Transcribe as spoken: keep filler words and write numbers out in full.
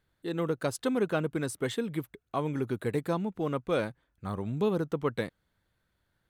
என்னோட கஸ்டமருக்கு அனுப்பின ஸ்பெஷல் கிஃப்ட் அவங்களுக்கு கிடைக்காம போனப்ப நான் ரொம்ப வருத்தப்பட்டேன்.